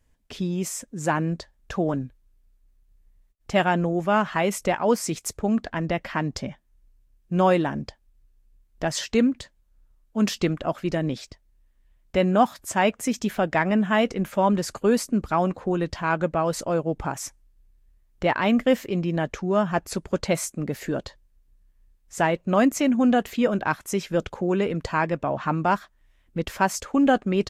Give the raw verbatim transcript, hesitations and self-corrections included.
Kies, Sand, Ton. Terra Nova heißt der Aussichtspunkt an der Kante. Neuland. Das stimmt und stimmt auch wieder nicht. Denn noch zeigt sich die Vergangenheit in Form des größten Braunkohletagebaus Europas. Der Eingriff in die Natur hat zu Protesten geführt. Seit neunzehnhundertvierundachtzig wird Kohle im Tagebau Hambach mit fast hundert Metern